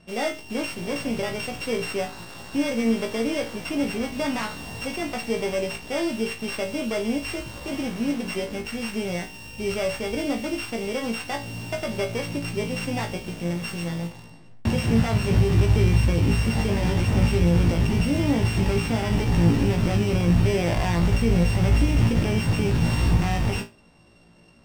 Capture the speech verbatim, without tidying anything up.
العلاج يوصل جسم درجة سلسيوس يعزم البطارية تسيل الجنود دمع لكن последовали стадии сады больницы и другие бюджетные учреждения. В ближайшее время будет сформирован штаб по подготовке к следующему отопительному сезону. Точно так же будет готовиться и система водоснабжения водоотведения, очень большая работа мы планируем для обучения самотеевки провести